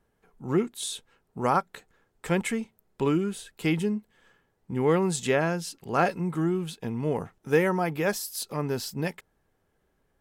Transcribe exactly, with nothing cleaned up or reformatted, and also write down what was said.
Roots, rock, country, blues, Cajun, New Orleans jazz, Latin grooves, and more. They are my guests on this next